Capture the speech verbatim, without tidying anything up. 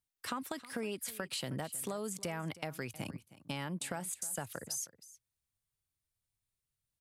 Conflict creates friction that slows down everything, and trust suffers.